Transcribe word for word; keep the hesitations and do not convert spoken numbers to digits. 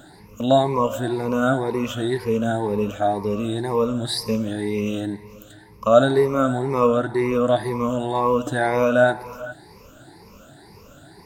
اللهم اغفر لنا ولشيخنا وللحاضرين والمستمعين. قال الإمام الماوردي رحمه الله تعالى: